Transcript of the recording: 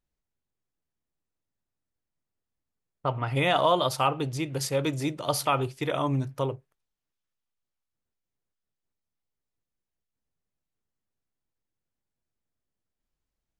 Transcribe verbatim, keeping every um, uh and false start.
طب ما هي اه الاسعار بتزيد، بس هي بتزيد اسرع بكتير قوي من الطلب.